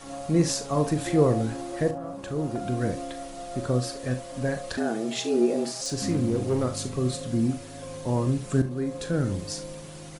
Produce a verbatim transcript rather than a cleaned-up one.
Miss Altifiorla had not told it direct, because at that time she and Cecilia were not supposed to be on friendly terms.